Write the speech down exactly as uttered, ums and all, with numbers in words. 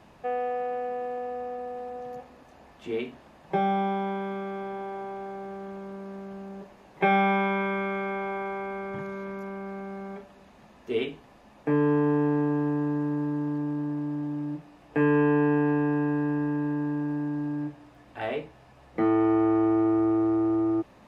G, D, A,